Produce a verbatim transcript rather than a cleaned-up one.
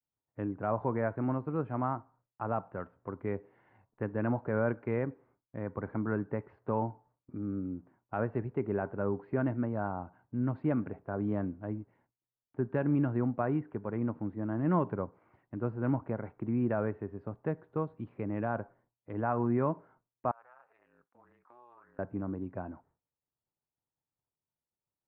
El trabajo que hacemos nosotros se llama adapters, porque te- tenemos que ver que, eh, por ejemplo, el texto, mm, a veces viste que la traducción es media, no siempre está bien. Hay t- términos de un país que por ahí no funcionan en otro. Entonces tenemos que reescribir a veces esos textos y generar el audio para el público latinoamericano.